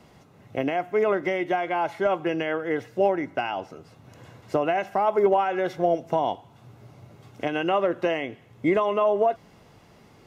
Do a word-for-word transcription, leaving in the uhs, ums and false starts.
And that feeler gauge I got shoved in there is forty thousandths. So that's probably why this won't pump. And another thing, you don't know what